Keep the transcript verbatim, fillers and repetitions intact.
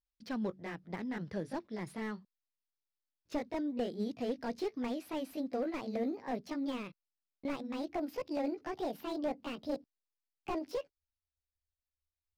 cho một đạp đã nằm thở dốc là sao? Chợt Tâm để ý thấy có chiếc máy xay sinh tố loại lớn ở trong nhà. Loại máy công suất lớn có thể xay được cả thịt. Cầm chiếc